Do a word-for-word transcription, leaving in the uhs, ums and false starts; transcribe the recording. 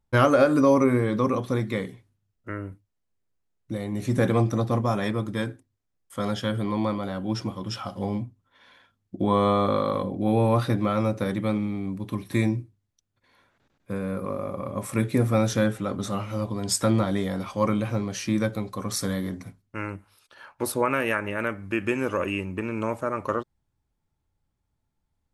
على الاقل دوري دوري الابطال الجاي، مم. لان في تقريبا تلات اربع لعيبه جداد. فانا شايف ان هم ما لعبوش، ما خدوش حقهم. و... وهو واخد معانا تقريبا بطولتين آه، افريقيا. فانا شايف لا بصراحه احنا كنا نستنى عليه، يعني الحوار اللي احنا نمشيه ده كان قرار سريع جدا. مم. بص، هو انا يعني انا ب- بين الرأيين، بين ان هو فعلا قرار